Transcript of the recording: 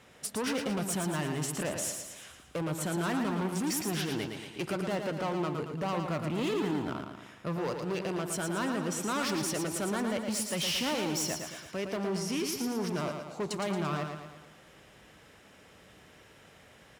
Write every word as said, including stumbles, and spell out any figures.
тоже эмоциональный стресс. Эмоционально мы выснажены, и когда это долговременно, вот, мы эмоционально выснаживаемся, эмоционально истощаемся, поэтому здесь нужно, хоть война,